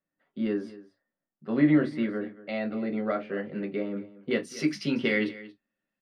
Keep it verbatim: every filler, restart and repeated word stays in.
He is the leading receiver and the leading rusher in the game. He had sixteen carries